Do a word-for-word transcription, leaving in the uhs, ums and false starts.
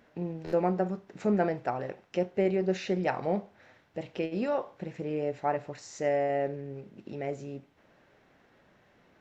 Mm, Domanda fo- fondamentale, che periodo scegliamo? Perché io preferirei fare forse mm, i mesi